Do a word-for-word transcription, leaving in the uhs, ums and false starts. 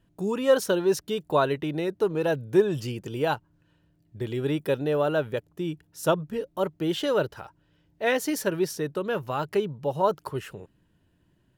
Courier service की quality ने तो मेरा दिल जीत लिया। डिलीवरी करने वाला व्यक्ति सभ्य और पेशेवर था। ऐसी सर्विस से तो मैं वाकई बहुत खुश हूँ।